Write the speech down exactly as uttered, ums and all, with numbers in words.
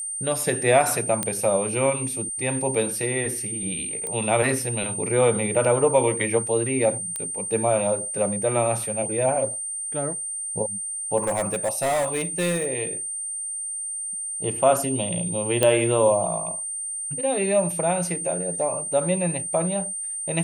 no se te hace tan pesado. Yo en su tiempo pensé si una vez se me ocurrió emigrar a Europa porque yo podría, por tema de tramitar la nacionalidad, Claro. por, por los antepasados, ¿viste? Es fácil, me, me hubiera ido a... Hubiera vivido en Francia, Italia, ta- también en España. En